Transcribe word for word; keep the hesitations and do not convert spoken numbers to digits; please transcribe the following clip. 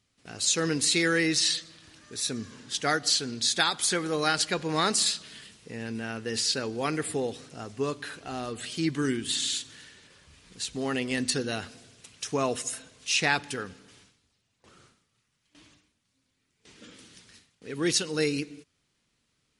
A sermon series with some starts and stops over the last couple months in uh, this uh, wonderful uh, book of Hebrews. This morning into the twelfth chapter. We recently